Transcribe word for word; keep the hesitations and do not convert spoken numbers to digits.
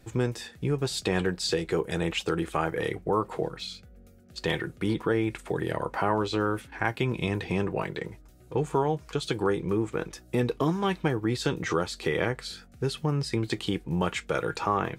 Movement, you have a standard Seiko N H thirty-five A workhorse. Standard beat rate, forty hour power reserve, hacking, and hand winding. Overall, just a great movement. And unlike my recent Dress K X, this one seems to keep much better time.